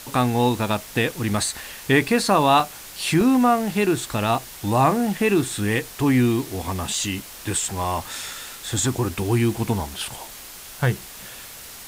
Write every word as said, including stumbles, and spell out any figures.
感を伺っております。えー、今朝はヒューマンヘルスからワンヘルスへというお話ですが、先生これどういうことなんですか？はい、